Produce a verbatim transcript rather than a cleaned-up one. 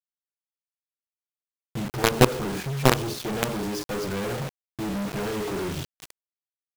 Il pourrait être le futur gestionnaire des espaces verts et d'intérêt écologique.